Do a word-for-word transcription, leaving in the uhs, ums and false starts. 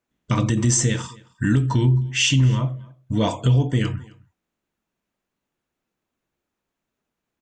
par des desserts locaux, chinois, voire européens.